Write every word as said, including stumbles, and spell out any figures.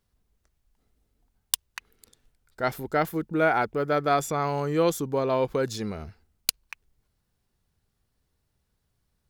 Kafukafu kple akpedada sãwo yɔ subɔlawo ƒe dzi me.